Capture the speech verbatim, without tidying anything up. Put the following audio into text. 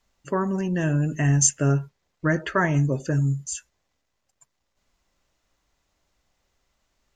Formerly known as the Red Triangle Films.